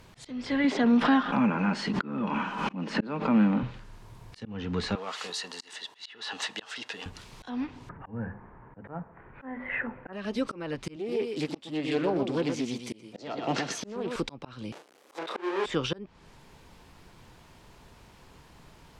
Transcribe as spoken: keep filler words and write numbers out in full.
C'est une série, ça, mon frère. Oh là là, c'est gore. Moins de seize ans quand même. Hein. Tu sais, moi j'ai beau savoir que c'est des effets spéciaux, ça me fait bien flipper. Ah bon? Ah ouais. Ça te va? Ouais, c'est chaud. À la radio comme à la télé, les contenus violents, on doit les éviter. Car sinon, il faut en parler. Sur Jeune